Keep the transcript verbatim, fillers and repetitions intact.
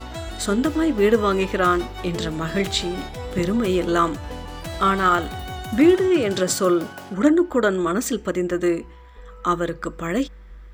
சொந்தமாய் வீடு வாங்குகிறான் என்ற மகிழ்ச்சி, பெருமை எல்லாம். ஆனால் வீடு என்ற சொல் உடனுக்குடன் மனசில் பதிந்தது. அவருக்கு பழகி